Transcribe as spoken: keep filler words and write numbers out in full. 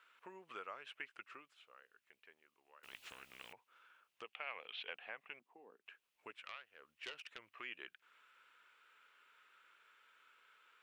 Prove that I speak the truth, sire, continued the wily cardinal. The palace at Hampton Court, which I have just completed,